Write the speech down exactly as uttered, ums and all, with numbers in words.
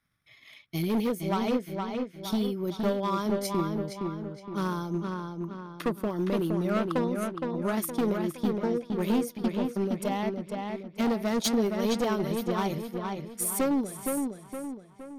And in his life, life, he would go on to um, um, perform many miracles, rescue many people, raise people from the dead, and eventually lay down his life sinless.